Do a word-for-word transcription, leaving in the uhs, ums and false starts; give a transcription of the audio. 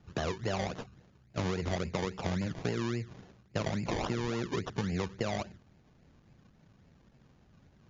about that. I already had a dark comment for you. That one's still, it's been looked at.